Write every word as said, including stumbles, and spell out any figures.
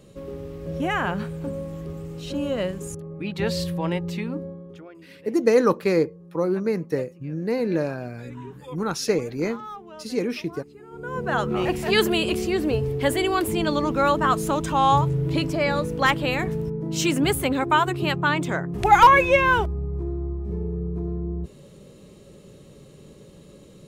Yeah, she is. We just wanted to join you. Ed è bello che probabilmente nel in una serie si sia riusciti a Excuse me, excuse me. Has anyone seen a little girl about so tall, pigtails, black hair? She's missing. Her father can't find her. Where are you?